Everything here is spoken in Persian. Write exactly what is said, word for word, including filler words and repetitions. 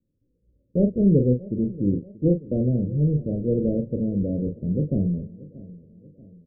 رفتم لباس فروشی، گفت بله همین شلوار برای خودم برداشتم، بفرمایید.